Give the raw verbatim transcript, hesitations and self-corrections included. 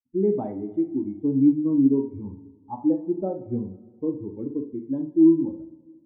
आपले बायलेचे कुडीचो निमणो निरोप घेवन आपल्या पुताक घेवन तो झोपडपट्टींतल्यान पळून वता.